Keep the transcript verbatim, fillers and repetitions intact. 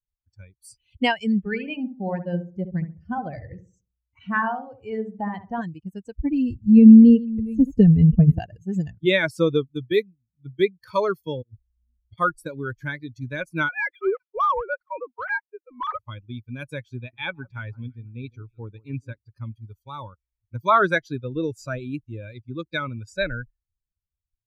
types. Now, in breeding for those different colors, how is that done? Because it's a pretty unique system in poinsettias, isn't it? Yeah, so the, the big the big colorful parts that we're attracted to, that's not actually a flower, that's called a bract. It's a modified leaf, and that's actually the advertisement in nature for the insect to come to the flower. The flower is actually the little cyathea. If you look down in the center,